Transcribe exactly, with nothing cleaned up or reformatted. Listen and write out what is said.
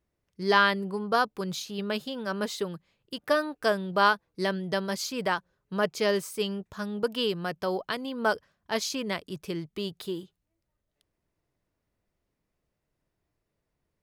ꯂꯥꯟꯒꯨꯝꯕ ꯄꯨꯟꯁꯤ ꯃꯍꯤꯡ ꯑꯃꯁꯨꯡ ꯏꯀꯪ ꯀꯪꯕ ꯂꯝꯗꯝ ꯑꯁꯤꯗ ꯃꯆꯜꯁꯤꯡ ꯐꯪꯕꯒꯤ ꯃꯇꯧ ꯑꯅꯤꯃꯛ ꯑꯁꯤꯅ ꯏꯊꯤꯜ ꯄꯤꯈꯤ꯫